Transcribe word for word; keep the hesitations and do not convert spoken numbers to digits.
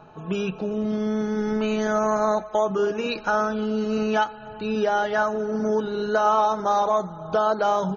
بكم من قبل أن يأتي يوم لا مرد له